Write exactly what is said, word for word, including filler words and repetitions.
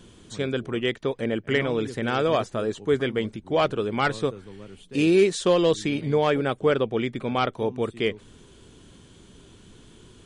del proyecto en el Pleno del Senado hasta después del veinticuatro de marzo y solo si no hay un acuerdo político marco, porque